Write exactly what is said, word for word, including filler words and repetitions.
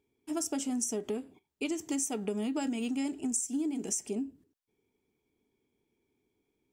have a special inserter. It is placed subdermally by making an incision in the skin.